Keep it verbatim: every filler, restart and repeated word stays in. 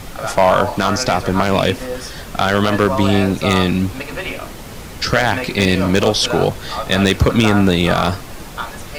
far, nonstop in my life. I remember being in track in middle school, and they put me in the uh,